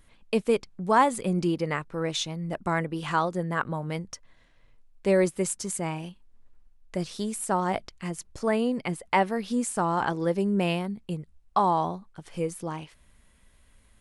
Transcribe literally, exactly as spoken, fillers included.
if it was indeed an apparition that Barnaby held in that moment, there is this to say, that he saw it as plain as ever he saw a living man in all of his life.